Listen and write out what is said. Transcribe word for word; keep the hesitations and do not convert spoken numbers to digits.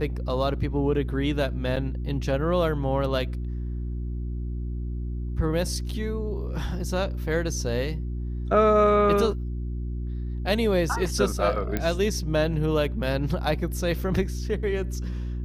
think a lot of people would agree that men in general are more like promiscuous. Is that fair to say? Uh. It's a, anyways, I it's suppose. just uh, at least men who like men. I could say from experience